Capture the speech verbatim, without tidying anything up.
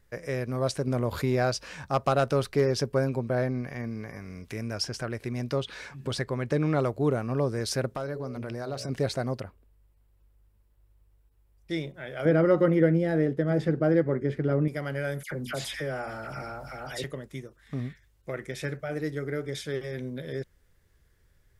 eh, nuevas tecnologías, aparatos que se pueden comprar en, en, en tiendas, establecimientos, pues se convierte en una locura, ¿no? Lo de ser padre cuando en realidad la esencia está en otra. Sí, a ver, hablo con ironía del tema de ser padre porque es que es la única manera de enfrentarse a, a, a ese cometido. Uh-huh. Porque ser padre yo creo que es, el, es